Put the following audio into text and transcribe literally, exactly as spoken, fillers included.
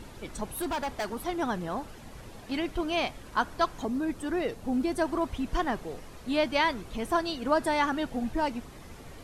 접수받았다고 설명하며 이를 통해 악덕 건물주를 공개적으로 비판하고 이에 대한 개선이 이루어져야 함을 공표하기